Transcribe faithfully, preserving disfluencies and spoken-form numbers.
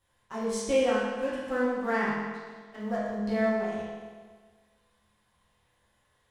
I just stayed on good firm ground and let them tear away.